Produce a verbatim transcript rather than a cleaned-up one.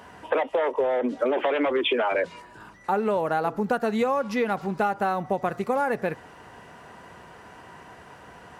tra poco lo faremo avvicinare. Allora, la puntata di oggi è una puntata un po' particolare perché